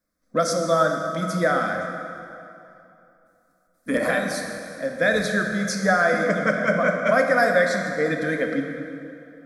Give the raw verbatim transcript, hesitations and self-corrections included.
Wrestled on B T I. It has. And that is your B T I. Mike and I have actually debated doing a B T I.